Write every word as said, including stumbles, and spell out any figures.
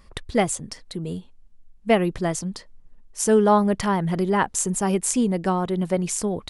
pleasant to me, very pleasant. So long a time had elapsed since I had seen a garden of any sort